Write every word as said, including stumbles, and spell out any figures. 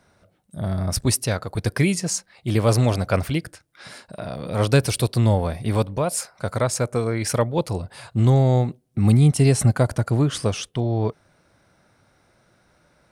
спустя какой-то кризис или, возможно, конфликт, рождается что-то новое. И вот бац, как раз это и сработало. Но мне интересно, как так вышло, что